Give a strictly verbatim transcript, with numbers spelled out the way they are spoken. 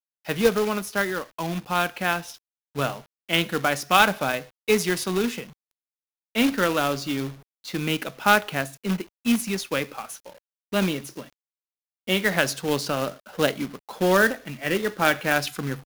Have you ever wanted to start your own podcast? Well, Anchor by Spotify is your solution. Anchor allows you to make a podcast in the easiest way possible. Let me explain. Anchor has tools to let you record and edit your podcast from your